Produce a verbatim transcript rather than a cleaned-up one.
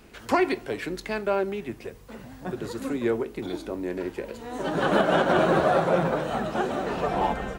Private patients can die immediately, but there's a three-year waiting list on the N H S.